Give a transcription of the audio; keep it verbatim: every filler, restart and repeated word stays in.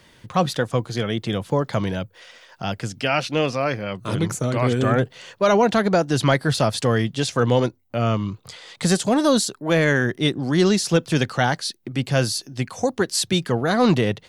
Probably start focusing on eighteen oh four coming up because uh, gosh knows I have. Been. I'm excited. Gosh darn it. But I want to talk about this Microsoft story just for a moment because um, it's one of those where it really slipped through the cracks because the corporate speak around it